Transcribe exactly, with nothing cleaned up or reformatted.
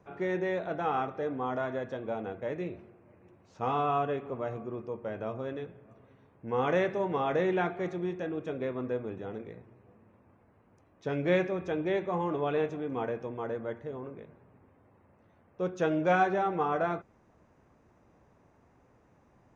ਕੇ ਦੇ ਆਧਾਰ ਤੇ ਮਾੜਾ ਜਾਂ ਚੰਗਾ ਨਾ ਕਹਿ ਦੀ। ਸਾਰੇ ਇੱਕ ਵਾਹਿਗੁਰੂ ਤੋਂ ਪੈਦਾ ਹੋਏ ਨੇ। ਮਾੜੇ ਤੋਂ ਮਾੜੇ ਇਲਾਕੇ 'ਚ ਵੀ ਤੈਨੂੰ ਚੰਗੇ ਬੰਦੇ ਮਿਲ ਜਾਣਗੇ। ਚੰਗੇ ਤੋਂ ਚੰਗੇ ਕਹਾਉਣ ਵਾਲਿਆਂ 'ਚ ਵੀ ਮਾੜੇ ਤੋਂ ਮਾੜੇ ਬੈਠੇ ਹੋਣਗੇ। ਤੋ ਚੰਗਾ ਜਾਂ ਮਾੜਾ